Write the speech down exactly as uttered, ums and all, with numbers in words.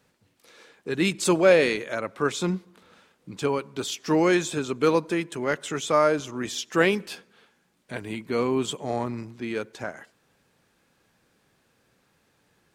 It eats away at a person until it destroys his ability to exercise restraint, and he goes on the attack.